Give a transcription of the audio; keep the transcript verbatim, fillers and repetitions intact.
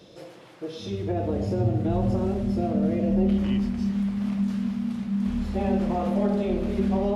The sheave had like seven belts on it, seven or eight, I think. Jesus. Stands about fourteen feet tall.